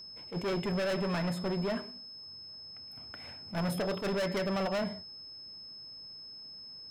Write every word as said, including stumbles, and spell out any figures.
এতিয়া এইটোৰ পৰা এইটো মাইনাস কৰি দিয়া মাইনাস তো কত কৰিবা এতিয়া তোমালোকে